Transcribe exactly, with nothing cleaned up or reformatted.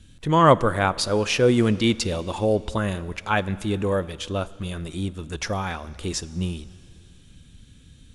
Tomorrow, perhaps, I will show you in detail the whole plan which Ivan Feodorovitch left me on the eve of the trial in case of need.